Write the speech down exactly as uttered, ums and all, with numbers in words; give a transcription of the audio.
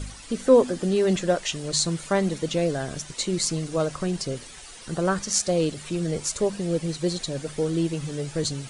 He thought that the new introduction was some friend of the jailer, as the two seemed well acquainted, and the latter stayed a few minutes talking with his visitor before leaving him in prison.